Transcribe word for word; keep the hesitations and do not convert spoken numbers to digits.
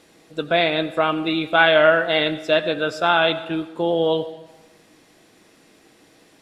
the pan from the fire and set it aside to cool.